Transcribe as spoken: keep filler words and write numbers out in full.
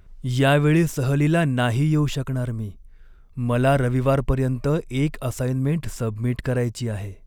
या वेळी सहलीला नाही येऊ शकणार मी. मला रविवारपर्यंत एक असाइनमेंट सबमिट करायची आहे.